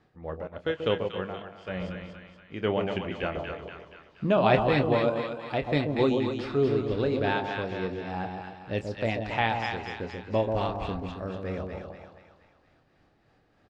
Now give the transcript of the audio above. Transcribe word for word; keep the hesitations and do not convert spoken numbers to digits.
more beneficial, but we're not saying either one should be done away with. No, I think what I think what you truly believe actually is that it's fantastic because both options are available.